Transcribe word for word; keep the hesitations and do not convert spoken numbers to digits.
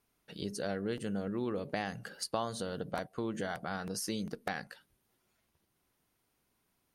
It is a regional rural bank sponsored by Punjab and Sind Bank.